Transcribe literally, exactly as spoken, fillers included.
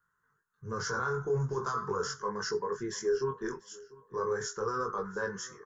No seran computables com a superfícies útils la resta de dependències.